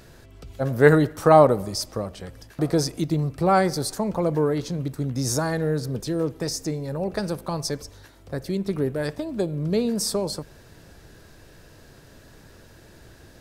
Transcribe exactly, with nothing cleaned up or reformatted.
I'm very proud of this project because it implies a strong collaboration between designers, material testing, and all kinds of concepts that you integrate. But I think the main source of